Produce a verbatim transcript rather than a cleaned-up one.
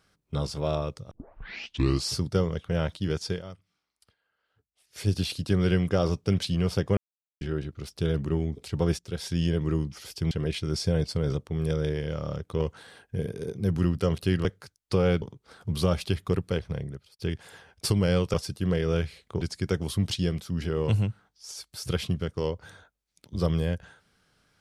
nazvat. A jsou tam jako nějaký věci a je těžký těm lidem ukázat ten přínos, jako že, že prostě nebudou třeba vystreslí, nebudou prostě přemýšlet, jestli na něco nezapomněli a jako nebudou tam v těch dvě, to je obzvlášť v těch korpech, ne, kde prostě co mail, tak si ti mailech, jako vždycky tak osm příjemců, že jo, mm-hmm. strašný peklo za mě.